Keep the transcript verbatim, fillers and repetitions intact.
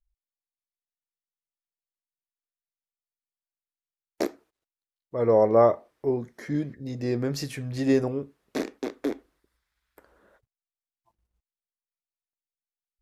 Alors là, aucune idée. Même si tu me dis les noms.